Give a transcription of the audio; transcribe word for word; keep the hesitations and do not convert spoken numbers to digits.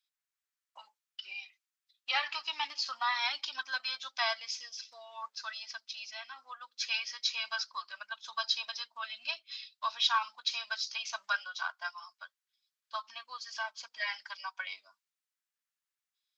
Okay. यार क्योंकि मैंने सुना है कि मतलब ये जो पैलेसेस फोर्ट्स और ये सब चीजें हैं ना, वो लोग छह से छह बस खोलते हैं, मतलब सुबह छह बजे खोलेंगे और फिर शाम को छह बजते ही सब बंद हो जाता है वहां पर। तो अपने को उस हिसाब से प्लान करना पड़ेगा।